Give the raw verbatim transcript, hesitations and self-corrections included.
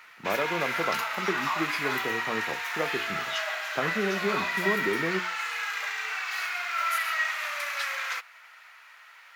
마라도 남서방 삼백이십일 킬로미터 해상에서 추락했습니다. 당시 헬기는 승무원 네 명이